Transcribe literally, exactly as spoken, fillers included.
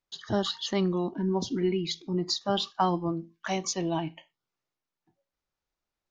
first single and was released on its first album, Rätsellied.